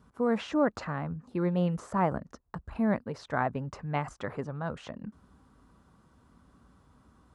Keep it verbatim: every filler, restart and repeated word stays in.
For a short time he remained silent, apparently striving to master his emotion.